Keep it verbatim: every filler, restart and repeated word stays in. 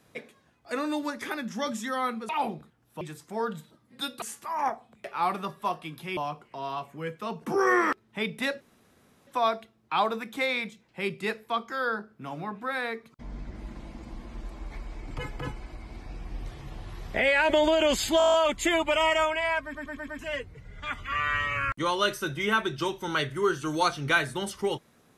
I don't know what kind of drugs you're on, but oh, he just forged the, the stop out of the fucking cage. Fuck off with the brick. Hey, dip, fuck out of the cage. Hey, dip, fucker, no more brick. Hey, I'm a little slow too, but I don't average it. Yo, Alexa, do you have a joke for my viewers you're watching? Guys, don't scroll.